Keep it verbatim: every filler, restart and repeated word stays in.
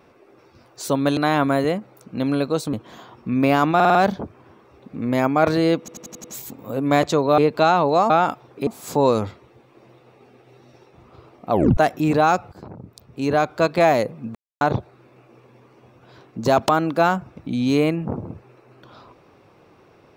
सम्मेलन है हमारे निम्नलिखित उसमें म्यांमार म्यांमार ये मैच होगा, ये का होगा फोर। अब इराक, इराक का क्या है दिनार, जापान का येन,